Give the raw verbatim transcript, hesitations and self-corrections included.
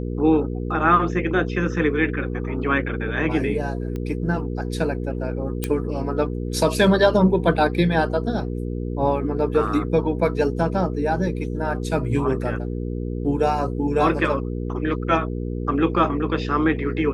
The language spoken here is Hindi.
वो आराम से कितना अच्छे से सेलिब्रेट करते थे, एंजॉय करते थे, है कि भाई नहीं? यार कितना अच्छा लगता था। और छोट मतलब सबसे मजा तो हमको पटाखे में आता था। और मतलब जब हाँ। दीपक उपक जलता था तो याद है कितना अच्छा व्यू और होता क्या, था। पूरा पूरा और क्या। मतलब हम लोग का हम लोग का हम लोग का शाम में ड्यूटी